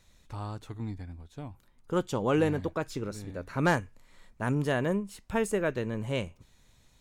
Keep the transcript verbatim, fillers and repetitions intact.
다 적용이 되는 거죠? 그렇죠. 원래는 네. 똑같이 그렇습니다. 네. 다만 남자는 십팔 세가 되는 해